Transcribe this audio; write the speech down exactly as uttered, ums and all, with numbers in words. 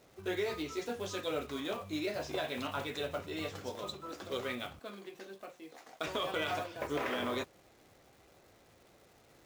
Pero quiero decir, si este fuese el color tuyo, irías así, a que no, a que te lo esparcirías un poco. Pues venga. Con mi pincel esparcido.